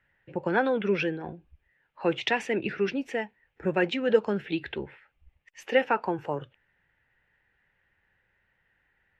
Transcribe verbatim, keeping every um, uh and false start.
pokonaną drużyną, choć czasem ich różnice prowadziły do konfliktów. Strefa komfortu.